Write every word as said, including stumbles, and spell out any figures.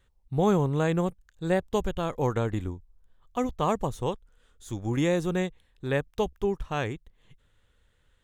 মই অনলাইনত লেপটপ এটাৰ অৰ্ডাৰ দিলোঁ আৰু তাৰ পাছত চুবুৰীয়া এজনে লেপটপটোৰ ঠাইত